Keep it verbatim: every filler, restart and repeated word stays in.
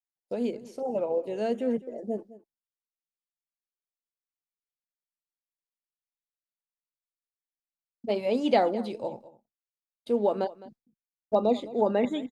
所以算了吧，我觉得就是缘分。美元一点五九，就我们我们是我们是